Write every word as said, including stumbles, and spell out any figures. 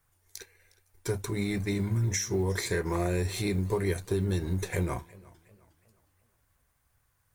Dydw i ddim yn siŵr lle mae hi'n bwriadu mynd heno.